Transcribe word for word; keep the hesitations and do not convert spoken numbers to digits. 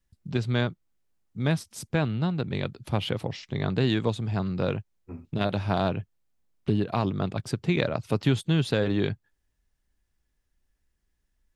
det som är mest spännande med fasciaforskningen, det är ju vad som händer när det här blir allmänt accepterat. För att just nu så är det ju